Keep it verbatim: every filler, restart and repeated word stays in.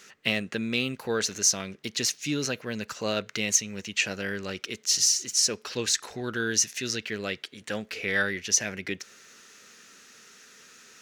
And the main chorus of the song, it just feels like we're in the club dancing with each other. Like it's just it's so close quarters. It feels like you're like you don't care. You're just having a good